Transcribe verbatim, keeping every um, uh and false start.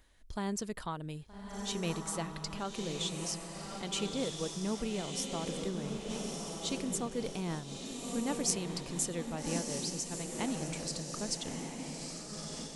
Plans of economy. She made exact calculations, and she did what nobody else thought of doing. She consulted Anne, who never seemed considered by the others as having any interest in the question.